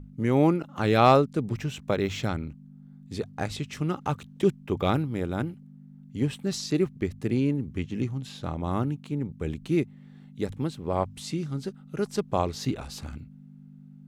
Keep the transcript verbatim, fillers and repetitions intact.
میون عیال تہٕ بہٕ چھس پریشان ز اسہ چھنہٕ اکھ تیُتھ دکان میلان یس نہٕ صرف بہترین بجلی ہند سامان کٕنہِ بلکہ یتھ منٛز واپسی ہنٛز رٕژ پالیسی آسن۔